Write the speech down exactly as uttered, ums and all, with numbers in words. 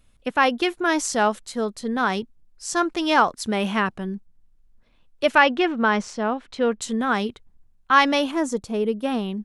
If I give myself till tonight, something else may happen. If I give myself till tonight, I may hesitate again.